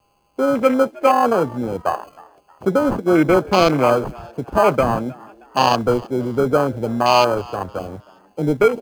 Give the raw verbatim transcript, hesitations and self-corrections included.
there's a McDonald's nearby. So basically, their plan was to tell them, um, basically, they're going to the mall or something, and to basically